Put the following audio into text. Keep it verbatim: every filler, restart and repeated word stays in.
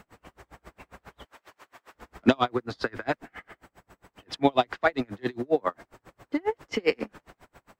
No, I wouldn't say that. It's more like fighting a dirty war. Dirty?